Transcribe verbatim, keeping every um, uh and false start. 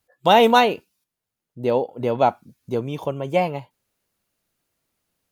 ไม่ ๆ เดี๋ยว เดี๋ยวแบบ เดี๋ยวมีคนมาแย่งไง